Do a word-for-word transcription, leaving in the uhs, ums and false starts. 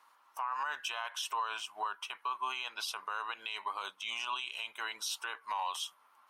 Farmer Jack's stores were typically in the suburban neighborhoods, usually anchoring strip malls.